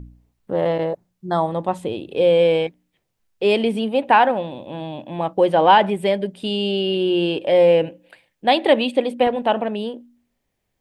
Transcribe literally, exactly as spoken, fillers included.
Não, não passei. É, eles inventaram um- um- uma coisa lá dizendo que é, na entrevista eles perguntaram pra mim.